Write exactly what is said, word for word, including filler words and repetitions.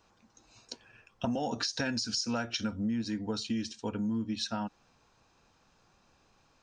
A more extensive selection of music was used for the movie soundtrack.